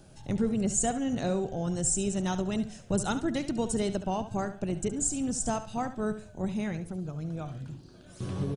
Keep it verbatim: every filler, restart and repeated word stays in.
improving to seven and oh on the season. Now, the wind was unpredictable today at the ballpark, but it didn't seem to stop Harper or Herring from going yard.